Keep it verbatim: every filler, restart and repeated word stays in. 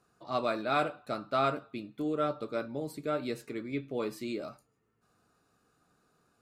A bailar, cantar, pintura, tocar música y escribir poesía.